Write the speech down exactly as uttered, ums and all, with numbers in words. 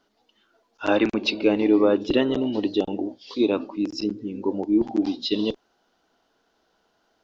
Hari mu kiganiro bagiranye n'umuryango gukwirakwiza inkingo mu bihugu bikennye